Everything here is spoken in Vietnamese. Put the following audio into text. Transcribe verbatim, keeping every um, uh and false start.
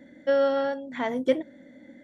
Trưa hai tháng chín.